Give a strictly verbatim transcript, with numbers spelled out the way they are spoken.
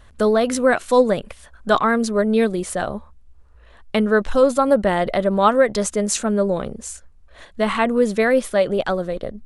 The legs were at full length, the arms were nearly so, and reposed on the bed at a moderate distance from the loins. The head was very slightly elevated.